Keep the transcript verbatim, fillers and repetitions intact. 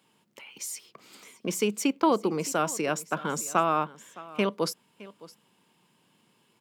Niin siitä sitoutumisasiastahan saa helposti